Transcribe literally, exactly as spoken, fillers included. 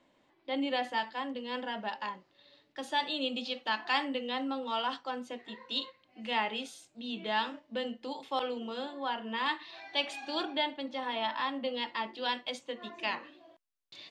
dan dirasakan dengan rabaan. Kesan ini diciptakan dengan mengolah konsep titik, garis, bidang, bentuk, volume, warna, tekstur, dan pencahayaan dengan acuan estetika.